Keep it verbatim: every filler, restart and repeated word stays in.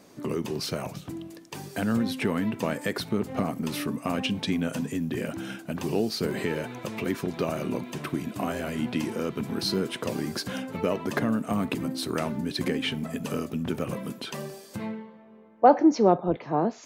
Global South. Anna is joined by expert partners from Argentina and India, and will also hear a playful dialogue between I I E D urban research colleagues about the current arguments around mitigation in urban development. Welcome to our podcast.